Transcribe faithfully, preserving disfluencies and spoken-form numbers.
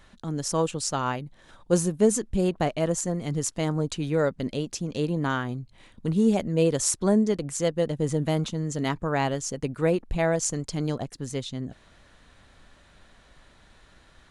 On the social side was the visit paid by Edison and his family to Europe in eighteen eighty-nine, when he had made a splendid exhibit of his inventions and apparatus at the Great Paris Centennial Exposition.